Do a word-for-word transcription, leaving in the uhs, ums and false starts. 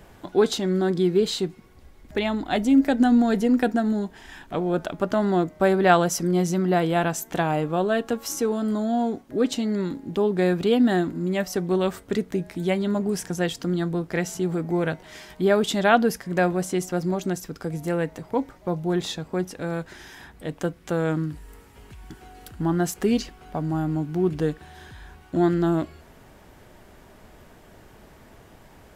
очень многие вещи прям один к одному, один к одному. Вот. А потом появлялась у меня земля, я расстраивала это все, но очень долгое время у меня все было впритык. Я не могу сказать, что у меня был красивый город. Я очень радуюсь, когда у вас есть возможность вот как сделать хоп побольше, хоть э, этот э, монастырь, по-моему, Будды, он... Э,